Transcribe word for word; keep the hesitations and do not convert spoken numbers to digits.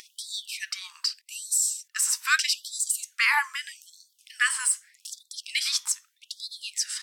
Bikini verdient. Es ist wirklich ein Bare Minimum. Das ist nichts zu